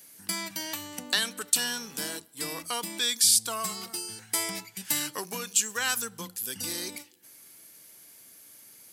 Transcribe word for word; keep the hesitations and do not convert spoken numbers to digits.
and pretend that you're a big star? Or would you rather book the gig